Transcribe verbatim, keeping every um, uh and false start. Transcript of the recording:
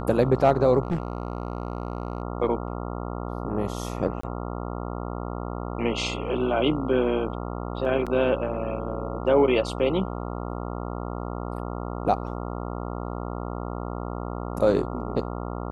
ده اللعيب بتاعك ده اوروبي؟ اوروبي. ماشي حلو. ماشي، اللعيب بتاعك ده آه، دوري اسباني؟ لا. طيب